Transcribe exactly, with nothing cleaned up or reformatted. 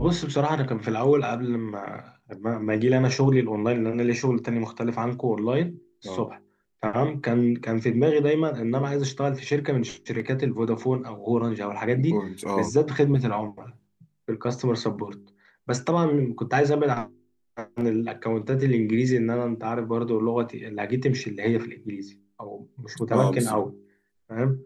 بص، بصراحة أنا كان في الأول قبل ما ما ما أجي لي أنا شغلي الأونلاين، لأن أنا لي شغل تاني مختلف عنكم أونلاين اه. الصبح. تمام. كان كان في دماغي دايما إن أنا عايز أشتغل في شركة من شركات الفودافون أو أورنج أو الحاجات دي، اورنج اه. بالذات في خدمة العملاء، في الكاستمر سبورت. بس طبعا كنت عايز أبعد عن الأكونتات الإنجليزي، إن أنا أنت عارف برضو لغتي لهجتي مش اللي هي في الإنجليزي، أو مش اه متمكن بالظبط. أوي. فاهم؟